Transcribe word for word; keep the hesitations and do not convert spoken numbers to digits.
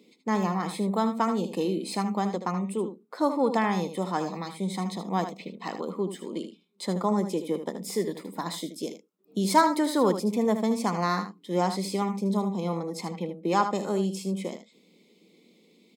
那亚马逊官方也给予相关的帮助，客户当然也做好亚马逊商城外的品牌维护处理，成功的解决本次的突发事件。以上就是我今天的分享啦，主要是希望听众朋友们的产品不要被恶意侵权。